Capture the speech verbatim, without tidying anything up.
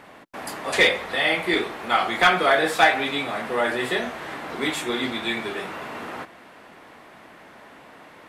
Okay, thank you. Now we come to either sight reading or improvisation. Which will you be doing today?